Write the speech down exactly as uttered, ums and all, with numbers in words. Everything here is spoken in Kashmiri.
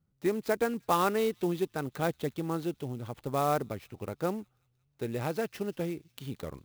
تِم ژٹن پانے تُہنٛزِ تنخواہ چیکہِ منٛز تُہنٛد ہفتہٕ وار بچتُک رقم، تہٕ لہاذا چھُنہٕ تۄہہِ کینٛہہ کرُن۔